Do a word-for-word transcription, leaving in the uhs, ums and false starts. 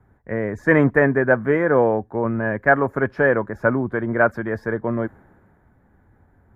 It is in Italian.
Eh, se ne intende davvero con Carlo Freccero, che saluto e ringrazio di essere con noi.